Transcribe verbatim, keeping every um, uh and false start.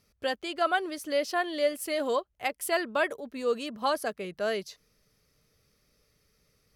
प्रतिगमन विश्लेषण लेल सेहो एक्सेल बड्ड उपयोगी भऽ सकैत अछि।